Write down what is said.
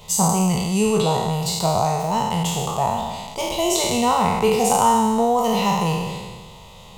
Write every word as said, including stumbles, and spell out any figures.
something that you would like me to go over and talk about, then please let me know, because I'm more than happy